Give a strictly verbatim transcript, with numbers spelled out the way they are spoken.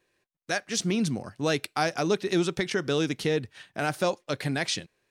that just means more. Like I, I looked at, it was a picture of Billy the Kid and I felt a connection.